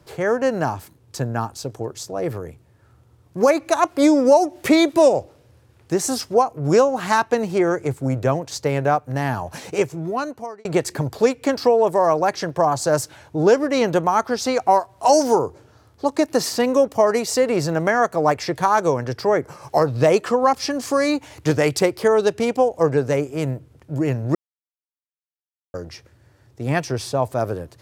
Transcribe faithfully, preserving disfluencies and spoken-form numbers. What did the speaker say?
cared enough to not support slavery. Wake up, you woke people! This is what will happen here if we don't stand up now. If one party gets complete control of our election process, liberty and democracy are over. Look at the single-party cities in America like Chicago and Detroit. Are they corruption-free? Do they take care of the people, or do they in, in The answer is self-evident.